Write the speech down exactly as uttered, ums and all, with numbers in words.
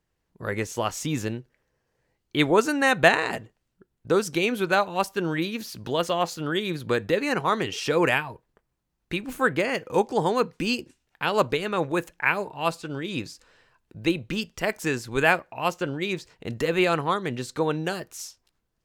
or I guess last season, it wasn't that bad. Those games without Austin Reeves, bless Austin Reeves, but De'Vion Harmon showed out. People forget, Oklahoma beat Alabama without Austin Reeves. They beat Texas without Austin Reeves and De'Vion Harmon just going nuts.